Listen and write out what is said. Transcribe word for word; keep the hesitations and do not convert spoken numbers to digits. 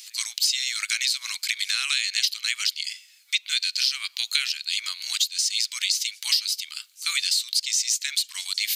Korupcija i organizovano kriminala je nešto najvažnije. Bitno je da država pokaže da ima moć da se izbori s tim pošastima, kao i da sudski sistem sprovodi